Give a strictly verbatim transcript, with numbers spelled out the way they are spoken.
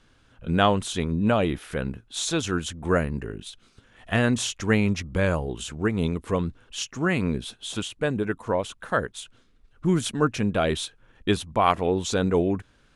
announcing knife and scissors grinders, and strange bells ringing from strings suspended across carts, whose merchandise is bottles and old